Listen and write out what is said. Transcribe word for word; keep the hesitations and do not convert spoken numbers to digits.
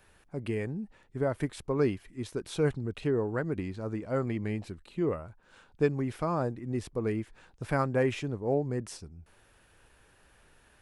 Again, if our fixed belief is that certain material remedies are the only means of cure, then we find in this belief the foundation of all medicine.